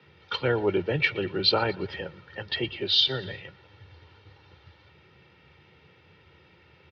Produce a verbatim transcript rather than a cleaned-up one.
Claire would eventually reside with him and take his surname.